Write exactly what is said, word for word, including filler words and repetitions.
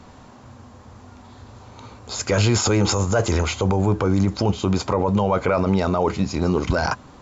Скажи своим создателям, чтобы вы повели функцию беспроводного экрана, мне она очень сильно нужна.